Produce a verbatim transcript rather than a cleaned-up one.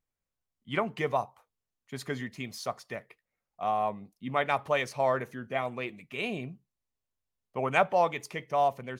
you don't give up just because your team sucks dick. Um, you might not play as hard if you're down late in the game, but when that ball gets kicked off and there's